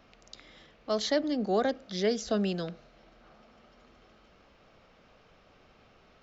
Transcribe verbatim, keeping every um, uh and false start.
волшебный город джельсомино